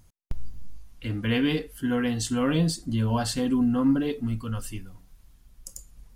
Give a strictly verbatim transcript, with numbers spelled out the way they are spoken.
En breve, Florence Lawrence llegó a ser un nombre muy conocido.